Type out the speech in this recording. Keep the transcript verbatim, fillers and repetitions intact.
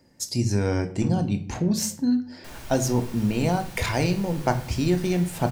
diese Dinger, die pusten, also mehr Keime und Bakterien verteilen